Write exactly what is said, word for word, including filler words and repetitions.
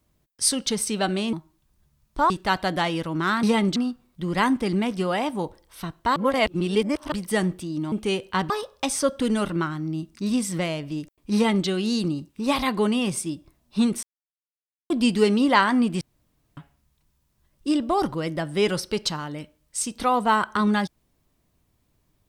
Successivamente, poi abitata dai Romani, gli Angeli, durante il Medioevo fa parte del millennio bizantino, poi è sotto i Normanni, gli Svevi, gli Angioini, gli Aragonesi, in più di duemila anni di storia. Il borgo è davvero speciale, si trova a una